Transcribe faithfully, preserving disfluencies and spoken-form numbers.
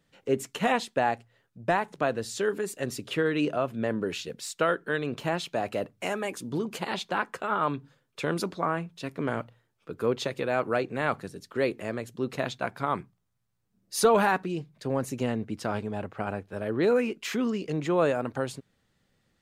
It's cashback backed by the service and security of membership. Start earning cashback at Amex Blue Cash dot com. Terms apply. Check them out. But go check it out right now because it's great. Amex Blue Cash dot com. So happy to once again be talking about a product that I really, truly enjoy on a personal